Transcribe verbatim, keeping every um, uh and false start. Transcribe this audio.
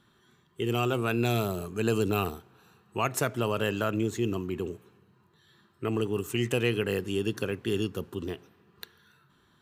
இதனால் என்ன விளைவுனா, வாட்ஸ்அப்பில் வர எல்லா நியூஸையும் நம்பிடுவோம். நம்மளுக்கு ஒரு ஃபில்டரே கிடையாது, எது கரெக்டு எது தப்புன்னு.